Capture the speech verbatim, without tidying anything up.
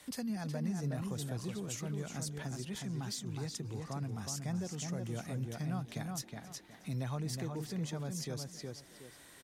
انتونی البنیزی نخست وزیر استرالیا از پذیرش مسئولیت بحران مسکن در استرالیا امتناع کرد. این نهالی است که گفته می شود سیاست